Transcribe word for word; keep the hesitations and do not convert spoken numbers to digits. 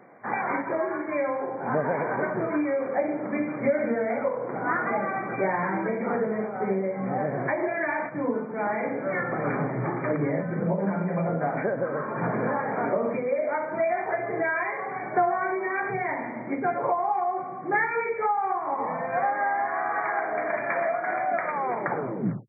Tôi nhiều, tôi nhiều, anh biết nhớ điều đấy. Yeah, thank you for the experience. I learned that too, right? Oh yes, huwag namin niya matanda. Okay, our player for tonight, tawagin natin, isang host, Marico!